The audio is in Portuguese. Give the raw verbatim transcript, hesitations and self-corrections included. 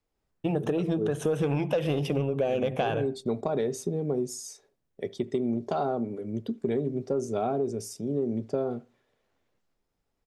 Ainda três mil pessoas é muita gente no lugar, né, Muita cara? gente, não parece, né? Mas é que tem muita, é muito grande, muitas áreas assim, né? Muita,